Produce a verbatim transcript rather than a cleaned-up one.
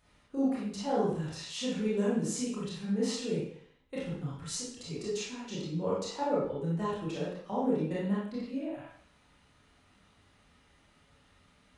Who can tell that, should we learn the secret of her mystery, it would not precipitate a tragedy more terrible than that which had already been enacted here?